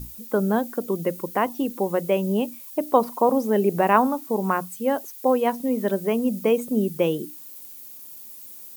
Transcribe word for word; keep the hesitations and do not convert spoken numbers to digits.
тъна като депутати и поведение е по-скоро за либерална формация с по-ясно изразени десни идеи.